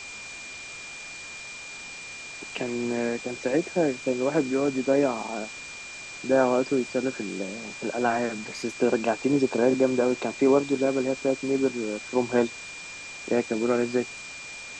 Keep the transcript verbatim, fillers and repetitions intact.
كان كان ساعتها كان الواحد بيقعد يضيع يضيع وقته ويتسلى في ال- في الألعاب. بس انت رجعتني ذكريات جامدة أوي. كان في برضه اللعبة اللي هي بتاعت نيبر فروم هيل، اللي هي كانوا بيقولوا عليها ازاي